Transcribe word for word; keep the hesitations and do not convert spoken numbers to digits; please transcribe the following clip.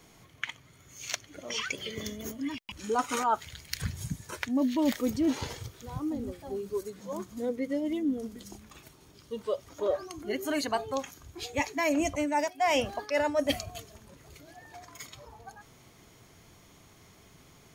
Kauntiin niyo na. Black rock. Mabaw pa dyan. Naamay magbuigo dito. Nabitaw rin mo. Pa, pa. Diretso rin siya bato. Ya, day, niyot yung dagat, day. Pakira mo, day.